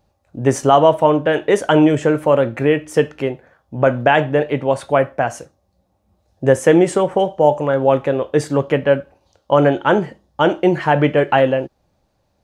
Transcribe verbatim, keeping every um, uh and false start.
This lava fountain is unusual for a Great Sitkin, but back then it was quite passive. The Semisophopoknoi volcano is located on an un uninhabited island